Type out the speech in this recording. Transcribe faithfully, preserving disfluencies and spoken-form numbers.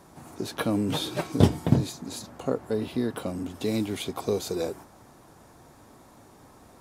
This comes, this, this part right here comes dangerously close to that